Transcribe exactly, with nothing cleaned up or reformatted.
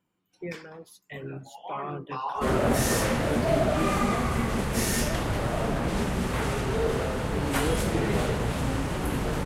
He announced and starred the cast.